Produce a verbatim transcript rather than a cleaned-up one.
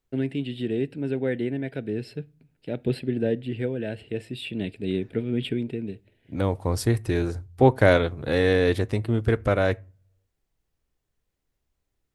Eu não entendi direito, mas eu guardei na minha cabeça que é a possibilidade de reolhar, reassistir, né? Que daí provavelmente eu ia entender. Não, com certeza. Pô, cara, é, já tem que me preparar